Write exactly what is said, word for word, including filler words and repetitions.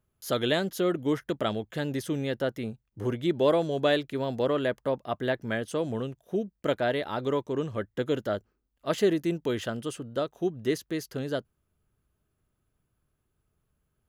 सगल्यांत चड गोश्ट प्रामुख्यान दिसून येता ती, भुरगीं बरो मोबायल किंवा बरो लॅपटॉप आपल्याक मेळचो म्हणून खूब प्रकारे आग्रो करून हट्ट करतात, अशे रितीन पयशांचो सुद्दां खूब देस्पेस थंय जाता.